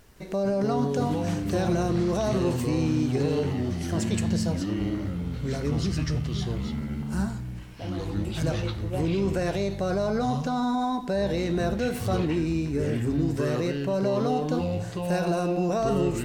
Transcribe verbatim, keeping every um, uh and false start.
Pas longtemps, faire l'amour à vos filles. Je pense qu'il chantait ça. Vous l'avez dit, ça chante ça. Hein? Alors, vous nous verrez pas là longtemps, père et mère de famille. Vous nous verrez pas là longtemps, faire l'amour à vos filles.